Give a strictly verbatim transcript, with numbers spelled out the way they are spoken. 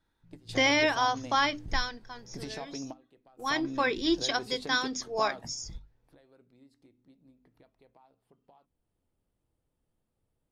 There are five town councillors, one for each of the town's wards.